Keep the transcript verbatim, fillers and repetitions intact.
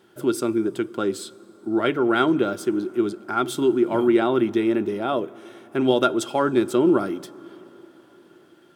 It was something that took place right around us. It was it was absolutely our reality day in and day out. And while that was hard in its own right,